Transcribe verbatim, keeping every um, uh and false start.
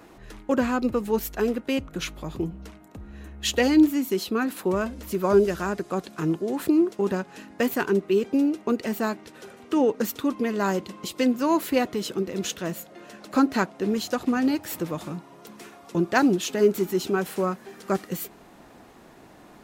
oder haben bewusst ein Gebet gesprochen. Stellen Sie sich mal vor, Sie wollen gerade Gott anrufen oder besser anbeten und er sagt, du, es tut mir leid, ich bin so fertig und im Stress, kontakte mich doch mal nächste Woche. Und dann stellen Sie sich mal vor, Gott ist